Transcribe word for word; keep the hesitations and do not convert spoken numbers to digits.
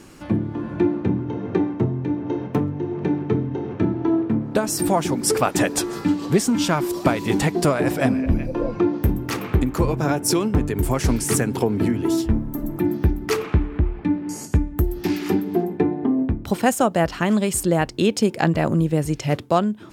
Das Forschungsquartett. Wissenschaft bei Detektor F M. In Kooperation mit dem Forschungszentrum Jülich. Professor Bert Heinrichs lehrt Ethik an der Universität Bonn